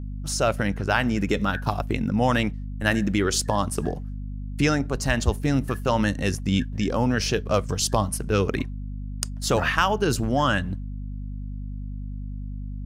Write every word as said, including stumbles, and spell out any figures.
I'm suffering because I need to get my coffee in the morning and I need to be responsible. Feeling potential, feeling fulfillment is the, the ownership of responsibility. So how does one